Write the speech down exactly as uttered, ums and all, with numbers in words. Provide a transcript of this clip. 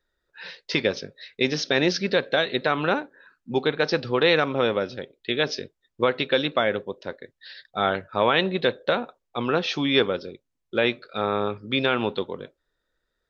ঠিক আছে, এই যে স্প্যানিশ গিটারটা, এটা আমরা বুকের কাছে ধরে এরম ভাবে বাজাই, ঠিক আছে, ভার্টিক্যালি পায়ের ওপর থাকে। আর হাওয়াইয়ান গিটারটা আমরা শুইয়ে বাজাই, লাইক বীণার মতো করে।